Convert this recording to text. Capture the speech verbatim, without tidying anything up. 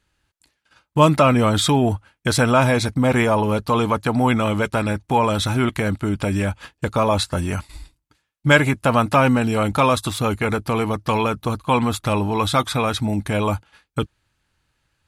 Vantaanjoen suu ja sen läheiset merialueet olivat jo muinoin vetäneet puoleensa hylkeenpyytäjiä ja kalastajia. Merkittävän Taimenjoen kalastusoikeudet olivat olleet tuhatkolmesataaluvulla saksalaismunkeilla,